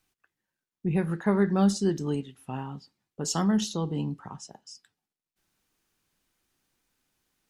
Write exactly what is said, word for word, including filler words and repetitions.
We have recovered most of the deleted files, but some are still being processed.